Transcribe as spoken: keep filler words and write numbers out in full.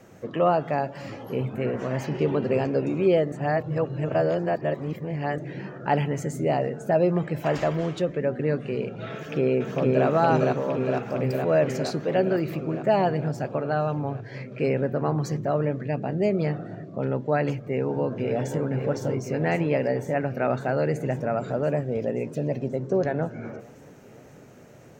cloaca, este, bueno, hace un tiempo entregando viviendas, a las necesidades. Sabemos que falta mucho, pero creo que, que con que, trabajo, con, que, con esfuerzo, superando dificultades, nos acordábamos que retomamos esta obra en plena pandemia, con lo cual este, hubo que hacer un esfuerzo adicional y agradecer a los trabajadores y las trabajadoras de la Dirección de Arquitectura, ¿no?